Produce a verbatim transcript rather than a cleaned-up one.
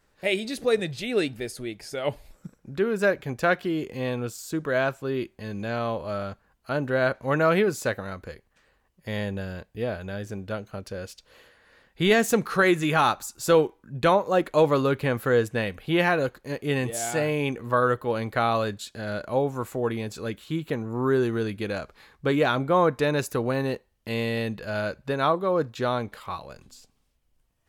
Hey, he just played in the G League this week, so. Dude was at Kentucky and was a super athlete, and now uh, undrafted. Or no, he was a second round pick. And uh, yeah, now he's in a dunk contest. He has some crazy hops, so don't like overlook him for his name. He had a, an insane yeah. vertical in college, uh, over forty inches. Like he can really, really get up. But yeah, I'm going with Dennis to win it, and uh, then I'll go with John Collins.